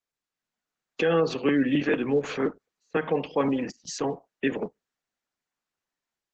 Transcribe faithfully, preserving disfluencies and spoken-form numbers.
quinze rue Livet de Montfeu, cinquante-trois mille six cents Évron